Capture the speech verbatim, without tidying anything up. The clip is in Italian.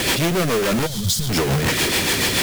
fino nella nuova stagione.